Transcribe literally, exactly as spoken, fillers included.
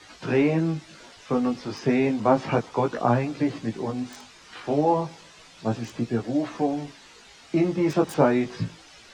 drehen, sondern zu sehen, was hat Gott eigentlich mit uns vor, was ist die Berufung in dieser Zeit,